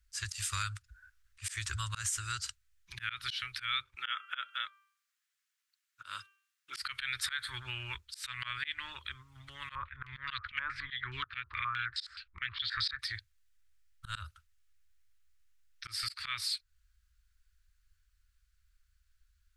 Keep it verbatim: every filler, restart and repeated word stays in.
City vor allem gefühlt immer Meister wird. Ja, das stimmt, ja. Ja, ja, ja. ja. Es gab ja eine Zeit, wo, wo San Marino im Monat, in einem Monat mehr Siege geholt hat als Manchester City. Ja. Das ist krass.